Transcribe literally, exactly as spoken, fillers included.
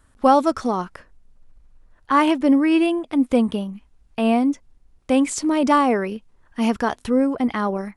Twelve o'clock. I have been reading and thinking, and, thanks to my diary, I have got through an hour.